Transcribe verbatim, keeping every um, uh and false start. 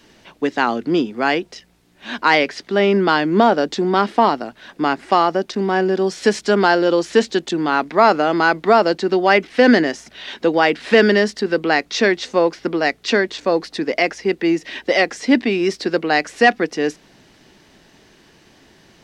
without me, right? I explained my mother to my father, my father to my little sister, my little sister to my brother, my brother to the white feminists, the white feminists to the black church folks, the black church folks to the ex-hippies, the ex-hippies to the black separatists,